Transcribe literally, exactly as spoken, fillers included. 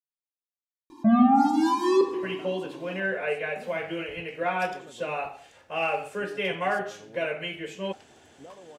Pretty cold, it's winter. I got, that's why I'm doing it in the garage. It's uh, uh, first day of March, got a major snow.